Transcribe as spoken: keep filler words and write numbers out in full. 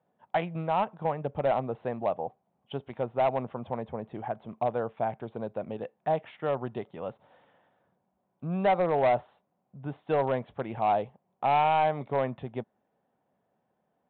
I'm not going to put it on the same level, just because that one from twenty twenty-two had some other factors in it that made it extra ridiculous. Nevertheless, this still ranks pretty high. I'm going to give